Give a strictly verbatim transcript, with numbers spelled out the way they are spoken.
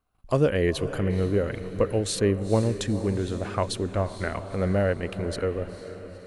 Other areas were coming or going, but all save one or two windows of the house were dark now, and the merrymaking was over.